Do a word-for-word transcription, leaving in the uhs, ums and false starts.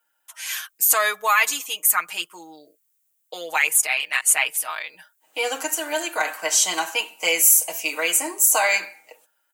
So why do you think some people always stay in that safe zone? Yeah, look, it's a really great question. I think there's a few reasons. So